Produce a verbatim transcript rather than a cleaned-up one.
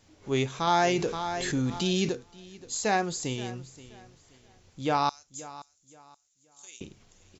we had to did something. 压岁